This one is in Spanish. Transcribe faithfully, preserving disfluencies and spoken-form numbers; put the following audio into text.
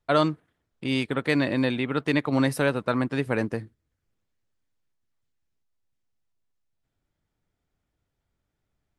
Aaron, y creo que en, en el libro tiene como una historia totalmente diferente.